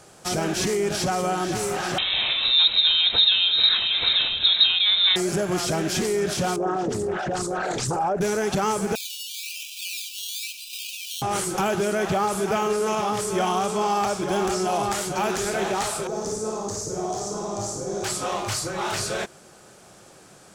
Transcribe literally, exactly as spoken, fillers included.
شمشیر شوم و شمشیر شوم ادرک عبد ادرک عبد الله یا ابا عبد الله ادرک عبد الله